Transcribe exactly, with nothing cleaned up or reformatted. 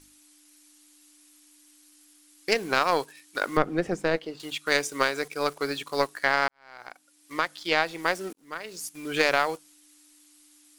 Penal, nessa série que a gente conhece mais aquela coisa de colocar maquiagem mais, mais no geral